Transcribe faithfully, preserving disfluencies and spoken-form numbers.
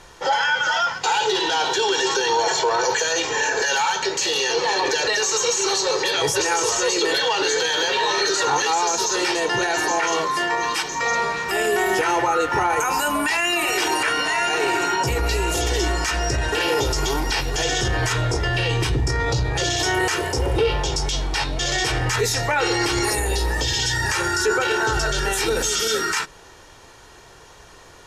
I did not do anything wrong, okay? And I contend that this is a system. You know, it's this now is a system. You understand that? It's a racist system. That platform. John Wiley Price. I'm the man. Hey, in the street. Hey, hey, hey. It's your brother. It's your brother now, man. Look.